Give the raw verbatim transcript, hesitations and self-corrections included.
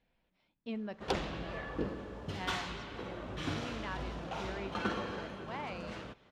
in the coming year. And you know, doing that in a very deliberate way